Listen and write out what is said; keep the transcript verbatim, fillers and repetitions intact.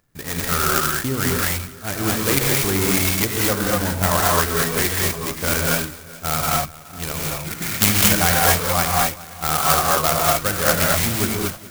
in her hearing, uh, it was basically give the government more power to regulations because, uh, you know, you and I don't like uh, are about president who would